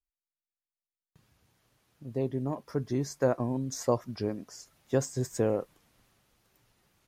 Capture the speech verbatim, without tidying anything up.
They do not produce their own soft drinks, just the syrup.